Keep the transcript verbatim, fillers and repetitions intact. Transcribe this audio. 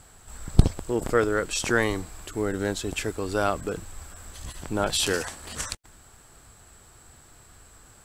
a little further upstream to where it eventually trickles out, but not sure.